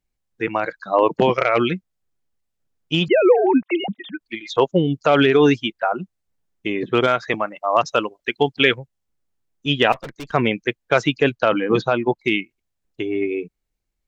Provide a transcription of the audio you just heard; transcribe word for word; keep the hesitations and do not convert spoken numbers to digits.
de marcador borrable y ya lo último que se utilizó fue un tablero digital, que eso era, se manejaba hasta lo bastante complejo, y ya prácticamente casi que el tablero es algo que, que